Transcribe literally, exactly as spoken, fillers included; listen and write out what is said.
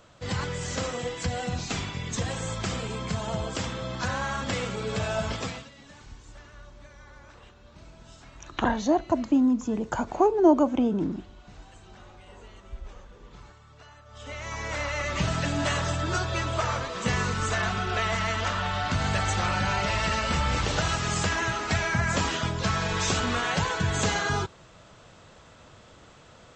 Прожарка две недели. Какой много времени?